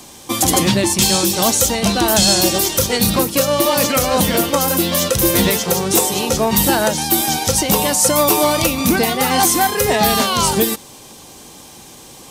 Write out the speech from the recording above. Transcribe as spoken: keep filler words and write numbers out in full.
El destino nos separa, él cogió otro amor, me dejó sin compás, se casó por interés.